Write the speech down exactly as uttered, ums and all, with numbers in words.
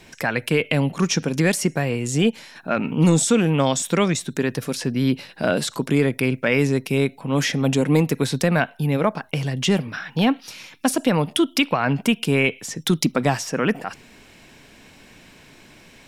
che è un cruccio per diversi paesi, um, non solo il nostro. Vi stupirete forse di uh, scoprire che il paese che conosce maggiormente questo tema in Europa è la Germania, ma sappiamo tutti quanti che se tutti pagassero le tasse